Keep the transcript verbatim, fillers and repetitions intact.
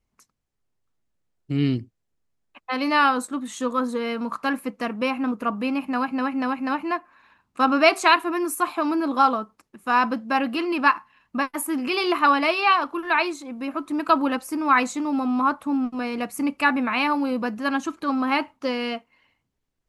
امم. احنا لينا اسلوب الشغل مختلف في التربية، احنا متربيين احنا واحنا واحنا واحنا واحنا فما بقتش عارفة مين الصح ومين الغلط، فبتبرجلني بقى. بس الجيل اللي حواليا كله عايش بيحط ميك اب ولابسين وعايشين، وامهاتهم لابسين الكعب معاهم ويبدل. انا شفت امهات